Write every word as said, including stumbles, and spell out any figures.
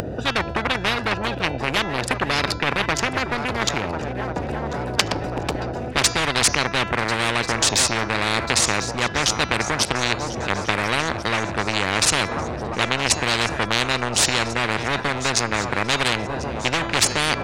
once d'octubre del dos mil quinze i amb les titulars que repassem a continuació. Castor descarta prorrogar la concessió de la A P set i aposta per construir en paral·lel l'autovia A set. La ministra de Foment anuncia noves rotondes en el tram ebrenc i diu que està